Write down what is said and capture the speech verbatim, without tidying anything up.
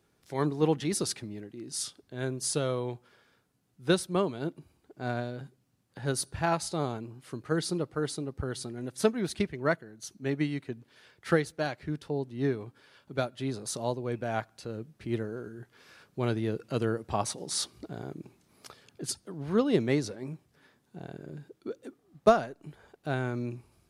formed little Jesus communities. And so this moment uh, has passed on from person to person to person. And if somebody was keeping records, maybe you could trace back who told you about Jesus all the way back to Peter or one of the other apostles. Um, it's really amazing. Uh, but um,